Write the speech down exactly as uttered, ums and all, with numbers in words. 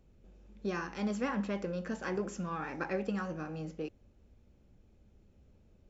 ya and it's very unfair to me cause I look small right but everything else about me is big